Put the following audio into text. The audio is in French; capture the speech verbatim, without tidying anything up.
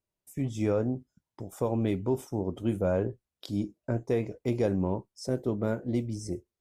fusionnent pour former Beaufour-Druval qui intègre également Saint-Aubin-lès-Bizet.